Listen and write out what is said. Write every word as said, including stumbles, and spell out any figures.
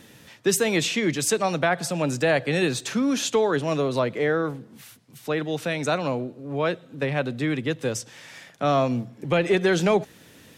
This thing is huge. It's sitting on the back of someone's deck, and it is two stories, one of those like air inflatable things. I don't know what they had to do to get this. Um, but it, there's no